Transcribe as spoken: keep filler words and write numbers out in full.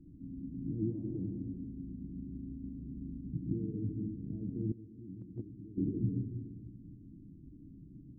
Really,